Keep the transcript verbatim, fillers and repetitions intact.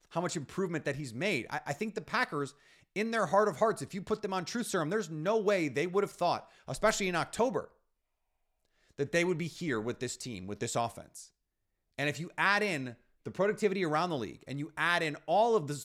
how much improvement that he's made. I, I think the Packers, in their heart of hearts, if you put them on truth serum, there's no way they would have thought, especially in October, that they would be here with this team, with this offense. And if you add in the productivity around the league and you add in all of the